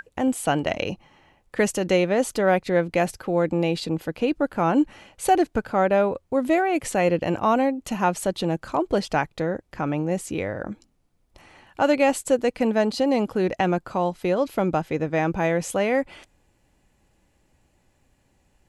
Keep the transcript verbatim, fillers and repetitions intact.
and Sunday. Krista Davis, Director of Guest Coordination for CaperCon, said of Picardo, "We're very excited and honored to have such an accomplished actor coming this year." Other guests at the convention include Emma Caulfield from Buffy the Vampire Slayer,